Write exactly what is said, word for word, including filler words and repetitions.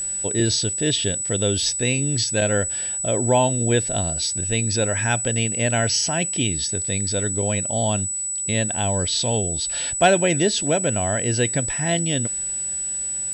is sufficient for those things that are uh, wrong with us, the things that are happening in our psyches, the things that are going on in our souls. By the way, this webinar is a companion